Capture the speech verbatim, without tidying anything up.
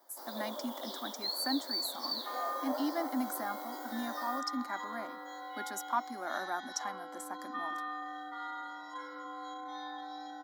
of nineteenth and twentieth century song, and even an example of Neapolitan cabaret, which was popular around the time of the Second World War.